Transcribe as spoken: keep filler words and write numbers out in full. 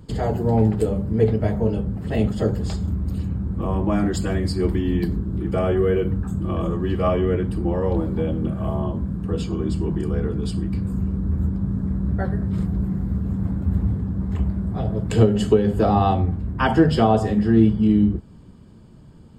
Kyle Jerome uh, making it back on the playing surface? Uh, my understanding is he'll be evaluated, uh, reevaluated tomorrow, and then um, press release will be later this week. Parker? Uh, Coach, with um, after Ja's injury, you